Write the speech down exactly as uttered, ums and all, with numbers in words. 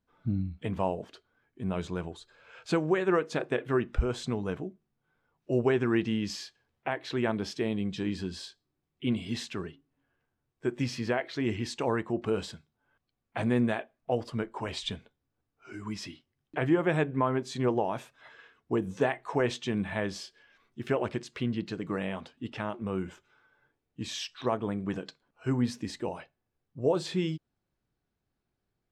mm. involved in those levels. So whether it's at that very personal level or whether it is actually understanding Jesus in history, that this is actually a historical person. And then that ultimate question, who is he? Have you ever had moments in your life where that question has, you felt like it's pinned you to the ground, you can't move, you're struggling with it? Who is this guy? Was he